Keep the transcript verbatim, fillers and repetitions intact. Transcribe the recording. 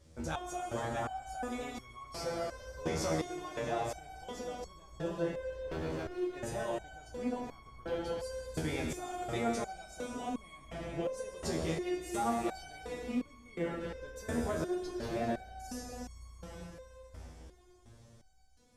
Police aren't even letting us get close enough to that building. It's held because we don't have the credentials to be inside. They are telling us that one man was able to get inside yesterday and even near the ten presidential candidates.